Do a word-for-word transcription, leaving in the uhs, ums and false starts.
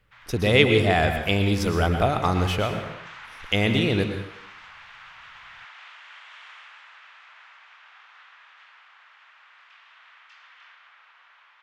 Today we have Andy Zaremba on the show. Andy and it